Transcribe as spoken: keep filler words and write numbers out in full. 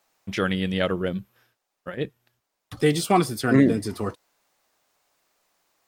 journey in the Outer Rim, right? They just want us to turn mm. it into torture.